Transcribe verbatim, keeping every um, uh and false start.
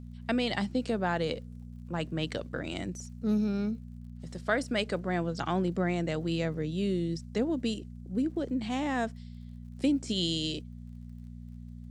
I mean, I think about it like makeup brands. Mm-hmm. If the first makeup brand was the only brand that we ever used, there would be, we wouldn't have Fenty,